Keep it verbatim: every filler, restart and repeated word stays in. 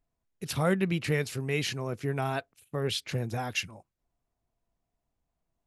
it's hard to be transformational if you're not first transactional.